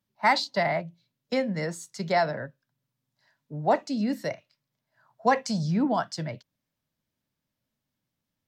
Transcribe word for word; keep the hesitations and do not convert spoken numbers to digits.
Hashtag in this together. What do you think? What do you want to make